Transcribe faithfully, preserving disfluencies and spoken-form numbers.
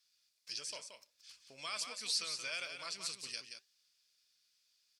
Veja só. O máximo que o Suns era, o máximo que o Suns podia